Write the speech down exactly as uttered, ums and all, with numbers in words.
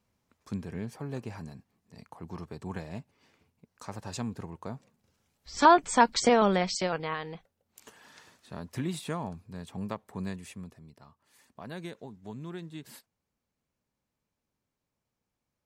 분들을 설레게 하는 네, 걸그룹의 노래. 가사 다시 한번 들어볼까요? 살짝세올레세오난. 자, 들리시죠? 네, 정답 보내주시면 됩니다. 만약에 어, 뭔 노래인지